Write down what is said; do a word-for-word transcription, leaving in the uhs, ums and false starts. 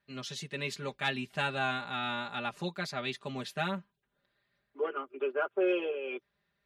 No sé si tenéis localizada a, a la foca, ¿sabéis cómo está? Bueno, desde hace